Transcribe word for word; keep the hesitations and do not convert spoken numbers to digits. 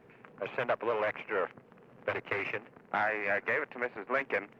I send up a little extra medication. I uh, gave it to Missus Lincoln.